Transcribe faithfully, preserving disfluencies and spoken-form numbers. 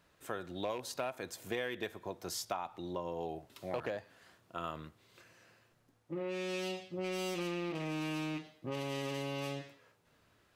For low stuff, it's very difficult to stop low horn. Okay. Um,